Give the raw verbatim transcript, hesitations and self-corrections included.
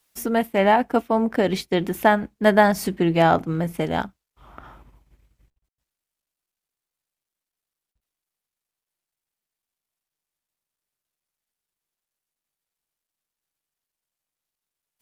mesela kafamı karıştırdı. Sen neden süpürge aldın mesela?